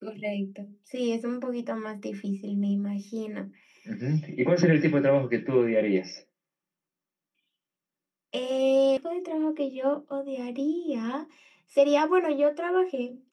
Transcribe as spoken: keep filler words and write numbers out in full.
correcto. Sí, es un poquito más difícil, me imagino. Ujú. ¿Y cuál sería el tipo de trabajo que tú odiarías? Eh, tipo de trabajo que yo odiaría sería, bueno, yo trabajé